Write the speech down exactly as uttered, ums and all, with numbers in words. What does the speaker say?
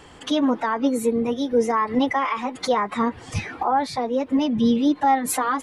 के मुताबिक ज़िंदगी गुजारने का अहद किया था और शरीयत में बीवी पर सास